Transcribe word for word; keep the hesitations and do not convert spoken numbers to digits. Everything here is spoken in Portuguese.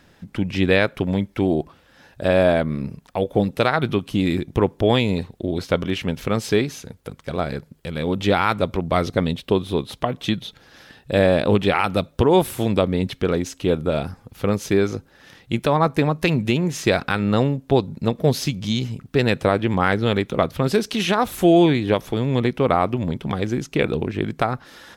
muito direto, muito é, ao contrário do que propõe o establishment francês, tanto que ela é, ela é odiada por basicamente todos os outros partidos, é, odiada profundamente pela esquerda francesa. Então ela tem uma tendência a não, poder, não conseguir penetrar demais no eleitorado francês, que já foi, já foi um eleitorado muito mais à esquerda. Hoje ele está